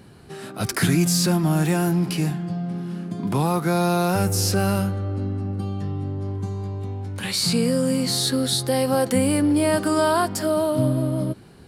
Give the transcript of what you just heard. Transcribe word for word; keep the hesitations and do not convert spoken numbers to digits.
Открыть самарянке Бога Отца. Просил Иисус, дай воды мне глоток.